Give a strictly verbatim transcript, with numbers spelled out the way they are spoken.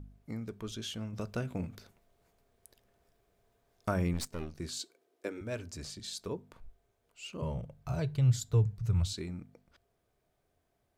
in the position that I want. I install this emergency stop so I can stop the machine